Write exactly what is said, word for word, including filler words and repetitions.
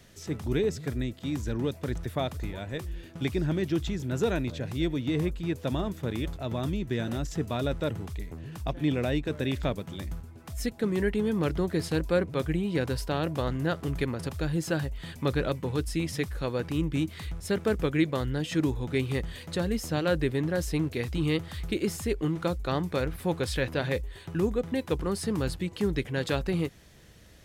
से गुरेज करने की ज़रूरत पर इत्तिफाक किया है, लेकिन हमें जो चीज़ नज़र आनी चाहिए वो ये है कि ये तमाम फरीक अवामी बयानात से बालातर होकर अपनी लड़ाई का तरीक़ा बदलें। सिख कम्युनिटी में मर्दों के सर पर पगड़ी या दस्तार बांधना उनके मजहब का हिस्सा है, मगर अब बहुत सी सिख खवातीन भी सर पर पगड़ी बांधना शुरू हो गई हैं। चालीस साला देवेंद्रा सिंह कहती हैं कि इससे उनका काम पर फोकस रहता है। लोग अपने कपड़ों से मजहबी क्यों दिखना चाहते हैं?